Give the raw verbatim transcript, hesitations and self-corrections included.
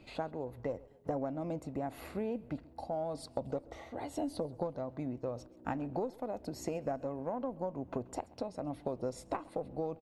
shadow of death, that we're not meant to be afraid because of the presence of God that will be with us. And it goes further to say that the rod of God will protect us, and of course the staff of God